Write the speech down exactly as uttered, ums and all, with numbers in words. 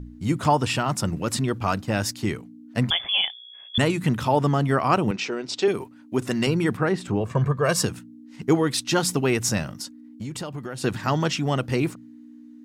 You call the shots on what's in your podcast queue. And now you can call them on your auto insurance too with the Name Your Price tool from Progressive. It works just the way it sounds. You tell Progressive how much you want to pay for